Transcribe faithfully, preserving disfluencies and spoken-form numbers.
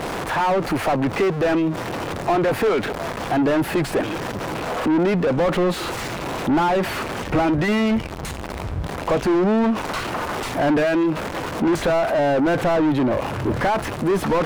how to fabricate them on the field and then fix them. We need the bottles, knife, plan D, cotton wool, and then Mister Uh, metal eugenol. We cut this bottle